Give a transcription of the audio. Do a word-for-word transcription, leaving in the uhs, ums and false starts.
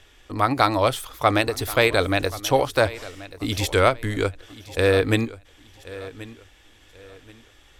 mange gange også fra mandag til fredag eller mandag til torsdag i de større byer. Øh, men